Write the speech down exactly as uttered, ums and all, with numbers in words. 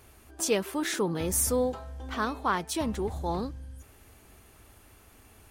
姐夫蜀眉酥，盘花卷竹红。